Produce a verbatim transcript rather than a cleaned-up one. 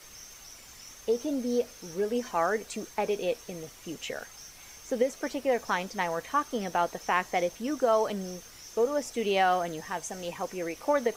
it can be really hard to edit it in the future. So this particular client and I were talking about the fact that if you go and you go to a studio and you have somebody help you record the